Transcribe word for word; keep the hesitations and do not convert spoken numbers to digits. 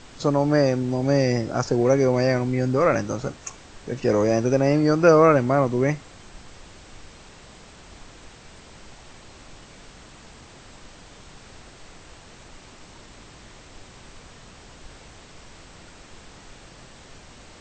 eso no me, no me asegura que yo me vaya a ganar un millón de dólares. Entonces, yo quiero obviamente tener un millón de dólares, hermano, ¿tú qué?